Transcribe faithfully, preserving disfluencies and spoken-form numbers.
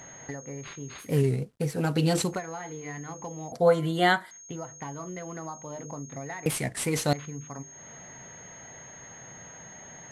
lo que decís. Eh, es una opinión súper válida, ¿no? Como hoy día, digo, hasta dónde uno va a poder controlar ese acceso a esa información.